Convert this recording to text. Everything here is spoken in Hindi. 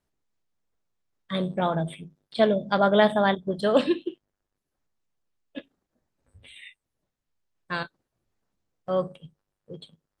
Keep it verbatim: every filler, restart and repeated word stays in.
I am proud of you. चलो अब अगला सवाल पूछो। हाँ। ओके, पूछो।